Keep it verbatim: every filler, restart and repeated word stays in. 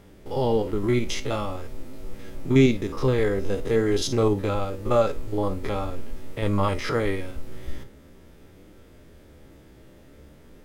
all to reach God. We declare that there is no God but one God, and Maitreya.